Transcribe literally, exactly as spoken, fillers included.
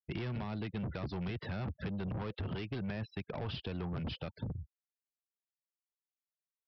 ehemaligen Gasometer finden heute regelmäßig Ausstellungen statt.